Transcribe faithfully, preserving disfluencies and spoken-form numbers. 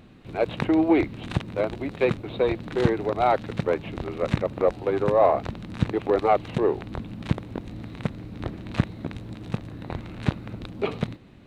That's two weeks. Then we take the same period when our convention is, comes up later on, if we're not through.